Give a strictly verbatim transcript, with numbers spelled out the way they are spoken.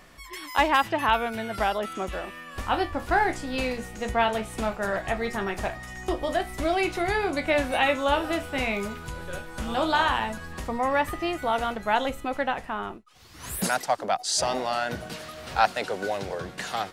I have to have them in the Bradley smoker. I would prefer to use the Bradley smoker every time I cook. Well, that's really true because I love this thing. No lie. For more recipes, log on to bradley smoker dot com. When I talk about Sunline, I think of one word, confidence.